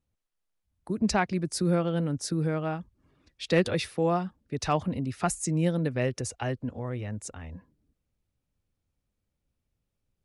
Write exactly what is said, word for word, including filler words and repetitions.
Guten Tag, liebe Zuhörerinnen und Zuhörer. Stellt euch vor, wir tauchen in die faszinierende Welt des alten Orients ein.